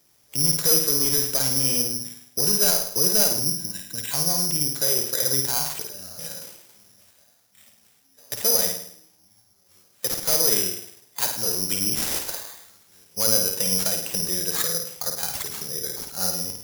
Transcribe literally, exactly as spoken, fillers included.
When you pray for leaders by name, what does that what does that look like? Like, how long do you pray for every pastor? Yeah. I feel like it's probably at the least one of the things I can do to serve our pastors and leaders. Um,